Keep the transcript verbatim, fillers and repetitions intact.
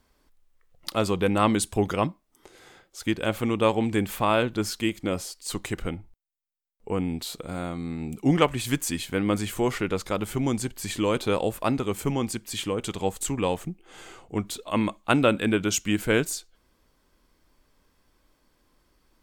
Also der Name ist Programm. Es geht einfach nur darum, den Pfahl des Gegners zu kippen. Und ähm, unglaublich witzig, wenn man sich vorstellt, dass gerade fünfundsiebzig Leute auf andere fünfundsiebzig Leute drauf zulaufen und am anderen Ende des Spielfelds